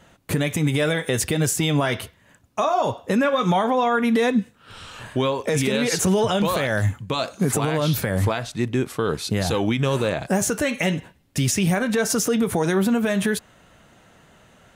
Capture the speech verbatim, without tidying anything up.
connecting together, it's going to seem like, oh, isn't that what Marvel already did? Well, it's, yes, be, it's a little unfair. But, but it's Flash, a little unfair. Flash did do it first. Yeah. So we know that. That's the thing. And D C had a Justice League before there was an Avengers.